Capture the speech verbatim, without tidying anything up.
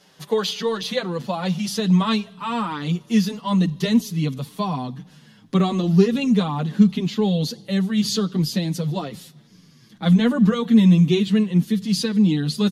Of course, George, he had a reply. He said, my eye isn't on the density of the fog, but on the living God who controls every circumstance of life. I've never broken an engagement in fifty-seven years. Let's